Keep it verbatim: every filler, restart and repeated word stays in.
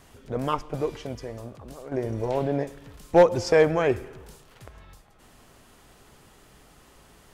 The mass production thing, I'm, I'm not really involved in it. But the same way,